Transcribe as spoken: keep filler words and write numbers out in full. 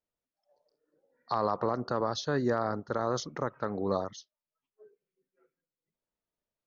A la planta baixa hi ha entrades rectangulars.